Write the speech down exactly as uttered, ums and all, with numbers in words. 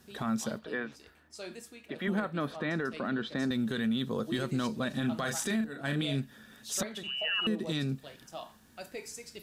concept is so this week, if you have no standard for understanding good and evil, if you have no, and by standard I mean something in. I've picked six